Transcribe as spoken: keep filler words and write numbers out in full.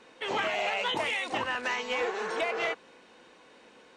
Get into the menu! Get it!